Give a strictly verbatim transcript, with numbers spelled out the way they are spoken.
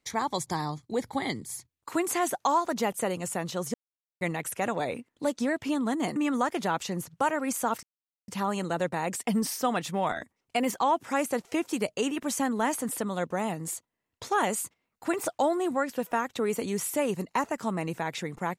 travel style with Quince. Quince has all the jet-setting essentials your next getaway, like European linen, premium luggage options, buttery soft Italian leather bags, and so much more. And is all priced at fifty to eighty percent less than similar brands. Plus, Quince only works with factories that use safe and ethical manufacturing practices.